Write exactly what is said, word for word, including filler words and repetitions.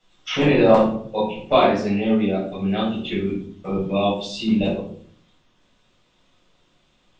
Trinidad occupies an area of an altitude of above sea level.